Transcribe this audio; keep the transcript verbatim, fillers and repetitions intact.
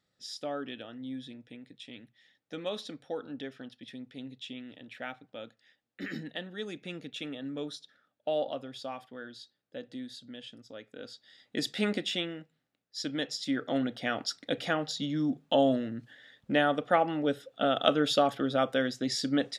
started on using Pin-Kaching. The most important difference between Pin-Kaching and TrafficBug, and really Pin-Kaching and most all other softwares that do submissions like this, is Pin-Kaching submits to your own accounts, accounts you own. Now the problem with uh, other softwares out there is they submit